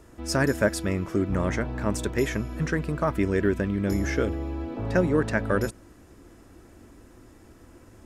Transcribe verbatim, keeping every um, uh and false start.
Side effects may include nausea, constipation, and drinking coffee later than you know you should. Tell your tech artist